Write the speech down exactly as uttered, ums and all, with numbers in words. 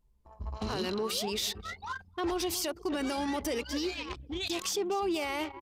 Ale musisz. A może w środku będą motylki? Jak się boję.